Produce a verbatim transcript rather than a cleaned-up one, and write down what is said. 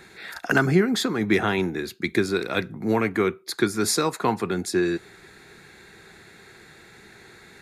And I'm hearing something behind this because I, I want to go, because the self-confidence is